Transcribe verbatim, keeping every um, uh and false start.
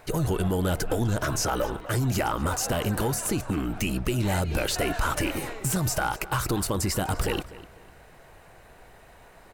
Euro im Monat ohne Anzahlung. Ein Jahr Mazda in Großzieten. Die Bela Birthday Party. Samstag, achtundzwanzigster April.